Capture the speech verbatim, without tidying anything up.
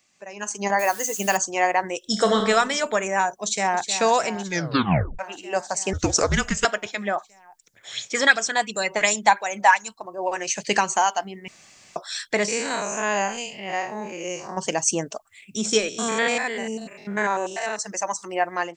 pero hay una señora grande, se sienta la señora grande. Y como que va medio por edad. O sea, o sea yo o sea, en mi, los asientos, a menos que sea, por ejemplo, si es una persona tipo de treinta, cuarenta años, como que bueno, yo estoy cansada también me... Pero si vamos el asiento. Y si y nos empezamos a mirar mal.